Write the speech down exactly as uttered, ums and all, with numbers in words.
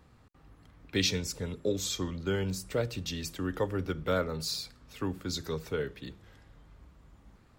Patients can also learn strategies to recover the balance through physical therapy.